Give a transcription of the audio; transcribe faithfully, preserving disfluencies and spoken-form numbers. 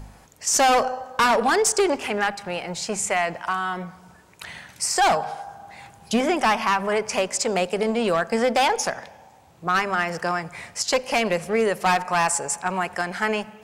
So uh, one student came up to me and she said, um, so, do you think I have what it takes to make it in New York as a dancer? My mind's going, this chick came to three of the five classes. I'm like going, honey,